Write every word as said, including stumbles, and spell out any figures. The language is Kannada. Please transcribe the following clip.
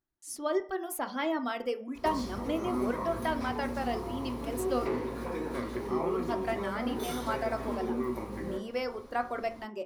ಸ್ವಲ್ಪನೂ ಸಹಾಯ ಮಾಡ್ದೆ ಉಲ್ಟಾ ನಮ್ಮೇನೆ ಹೊರ್ಟೊರ್ಟಾಗ್ ಮಾತಾಡ್ತಾರಲ್ರೀ ನಿಮ್ ಕೆಲ್ಸದವ್ರು. ಅವ್ರ್ ಹತ್ರ ನಾನಿನ್ನೇನು ಮಾತಾಡಕ್ ಹೋಗಲ್ಲ. ನೀವೇ ಉತ್ತರ ಕೊಡ್ಬೇಕ್ ನಂಗೆ.